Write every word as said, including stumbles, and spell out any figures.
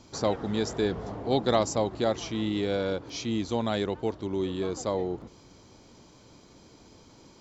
sau cum este Ogra sau chiar și, și zona aeroportului sau